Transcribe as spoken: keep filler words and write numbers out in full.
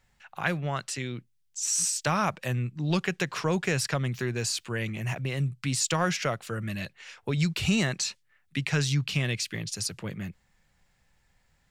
I want to stop and look at the crocus coming through this spring and have, and be starstruck for a minute. Well, you can't because you can't experience disappointment.